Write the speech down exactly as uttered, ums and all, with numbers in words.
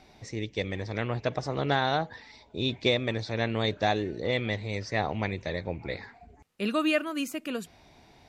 decir que en Venezuela no está pasando nada y que en Venezuela no hay tal emergencia humanitaria compleja. El gobierno dice que los